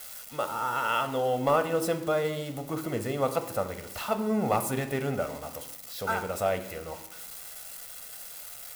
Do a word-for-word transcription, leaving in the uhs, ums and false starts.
まああの周りの先輩僕含め全員分かってたんだけど、多分忘れてるんだろうなと、署名くださいっていうのを